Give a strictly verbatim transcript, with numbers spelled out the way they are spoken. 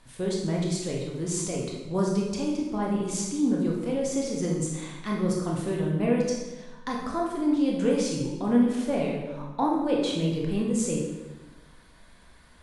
The first magistrate of this state was dictated by the esteem of your fellow citizens and was conferred on merit, I confidently address you on an affair on which may depend the safe